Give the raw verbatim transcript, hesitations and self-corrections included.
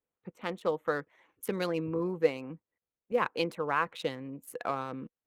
potential for some really moving, yeah, interactions, um